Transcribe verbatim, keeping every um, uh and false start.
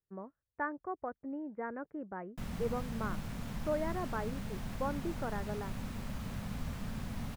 ତାଙ୍କ ପତ୍ନୀ ଜାନକୀ ବାଈ ଏବଂ ମା ସୋୟାରା ବାଈଙ୍କୁ ବନ୍ଦୀ କରାଗଲା।